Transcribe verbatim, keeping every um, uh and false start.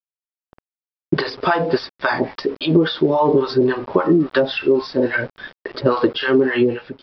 Despite this fact, Eberswalde was an important industrial center until the German reunification.